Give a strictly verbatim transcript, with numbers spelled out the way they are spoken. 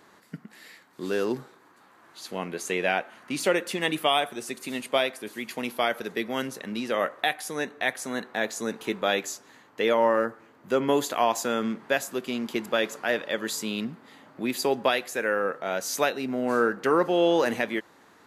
Lil. Just wanted to say that. These start at two ninety-five for the sixteen inch bikes. They're three twenty-five for the big ones. And these are excellent, excellent, excellent kid bikes. They are the most awesome, best looking kids bikes I have ever seen. We've sold bikes that are uh, slightly more durable and heavier.